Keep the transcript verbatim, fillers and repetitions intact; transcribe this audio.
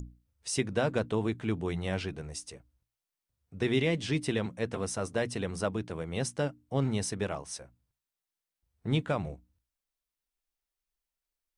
всегда готовый к любой неожиданности. Доверять жителям этого создателям забытого места он не собирался. Никому.